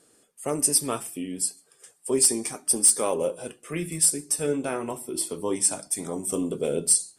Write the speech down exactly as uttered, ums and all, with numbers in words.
Francis Matthews, voicing Captain Scarlet, had previously turned down offers for voice acting on Thunderbirds.